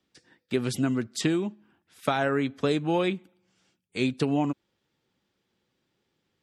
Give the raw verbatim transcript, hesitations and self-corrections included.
Give us number two, Fiery Playboy, eight to one.